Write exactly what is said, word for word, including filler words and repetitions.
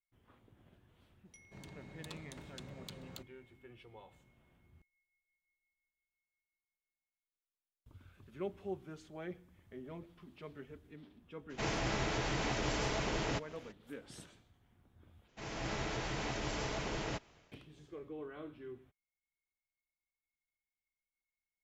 Start pinning and start doing what you need to do to finish them off. If you don't pull this way and you don't jump your hip, in, jump your hip, you wind up like this. He's just gonna go around you.